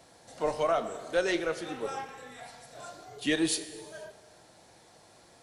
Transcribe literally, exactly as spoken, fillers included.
Προχωράμε. Δεν έχει γραφτεί τίποτα. Κύριε